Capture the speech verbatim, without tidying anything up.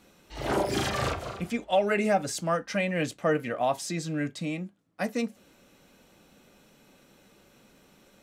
If you already have a smart trainer as part of your off-season routine, I think